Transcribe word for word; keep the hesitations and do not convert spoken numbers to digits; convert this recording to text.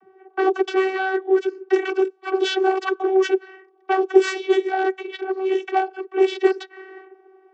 Elke twee jaar wordt een derde aan de Senaat gekozen. Elke vier jaar kiezen Amerika een president.